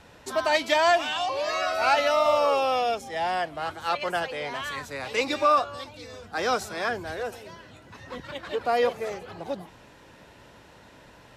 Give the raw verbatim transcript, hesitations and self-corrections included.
Pa tayo dyan? Ayos! Yan, mga kaapo natin. Saya-saya. Thank you po! Ayos, ayan, ayos. Dito tayo kay... Naku,